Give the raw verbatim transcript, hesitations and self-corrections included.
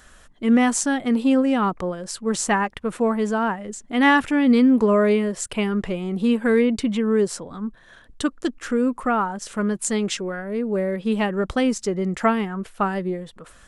Emesa and Heliopolis were sacked before his eyes, and after an inglorious campaign he hurried to Jerusalem, took the true cross from its sanctuary where he had replaced it in triumph five years before.